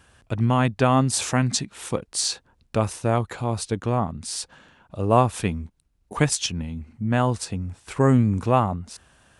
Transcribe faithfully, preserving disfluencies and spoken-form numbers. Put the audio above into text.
At my dance-frantic foot doth thou cast a glance, a laughing, questioning, melting, thrown glance?